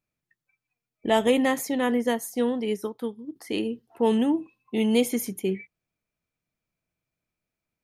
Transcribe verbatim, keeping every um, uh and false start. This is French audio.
La renationalisation des autoroutes est, pour nous, une nécessité.